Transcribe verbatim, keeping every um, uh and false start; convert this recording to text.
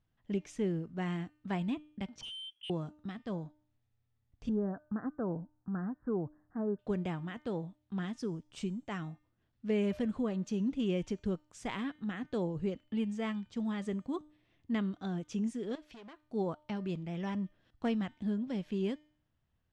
lịch sử và vài nét đặc trưng của Mã Tổ. Thìa Mã Tổ, Mã Dù hay quần đảo Mã Tổ, Mã Dù Chuyến Tàu. Về phân khu hành chính thì trực thuộc xã Mã Tổ, huyện Liên Giang, Trung Hoa Dân Quốc, nằm ở chính giữa phía bắc của eo biển Đài Loan, quay mặt hướng về phía